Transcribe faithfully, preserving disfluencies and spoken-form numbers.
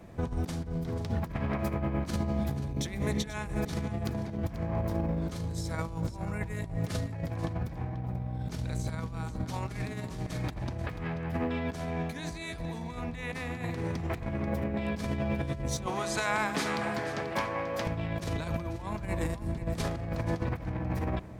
Treat me dry, that's how I wanted it. That's how I wanted it. Cause you were wounded, so was I, like we wanted it.